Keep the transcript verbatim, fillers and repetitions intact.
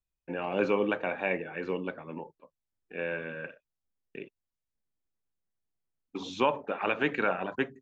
يعني عايز اقول لك على حاجه، عايز اقول لك على نقطه. آه، بالظبط. على فكره على فكره